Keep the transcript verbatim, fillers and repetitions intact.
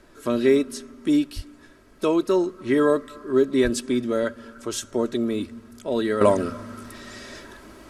Van Reed, Peak, Total, Heroic, Ridley and Speedwear for supporting me all year long.